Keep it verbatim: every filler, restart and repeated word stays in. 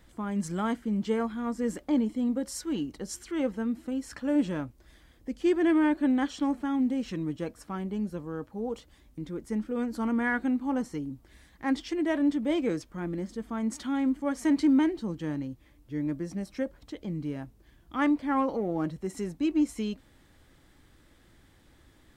finds life in jailhouses anything but sweet as three of them face closure. The Cuban-American National Foundation rejects findings of a report into its influence on American policy. And Trinidad and Tobago's Prime Minister finds time for a sentimental journey during a business trip to India. I'm Carol Orr, and this is B B C